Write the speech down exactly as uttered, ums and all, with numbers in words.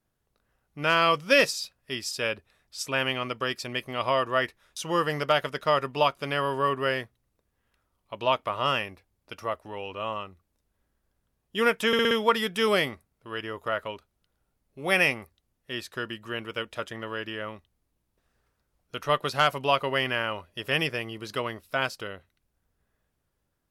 "Now this," he said, slamming on the brakes and making a hard right, swerving the back of the car to block the narrow roadway. A block behind, the truck rolled on. "Unit two, what are you doing?" the radio crackled. "Winning," Ace Kirby grinned without touching the radio. The truck was half a block away now. If anything, he was going faster.